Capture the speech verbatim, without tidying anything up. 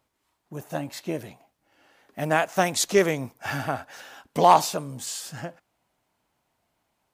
with thanksgiving. And that thanksgiving blossoms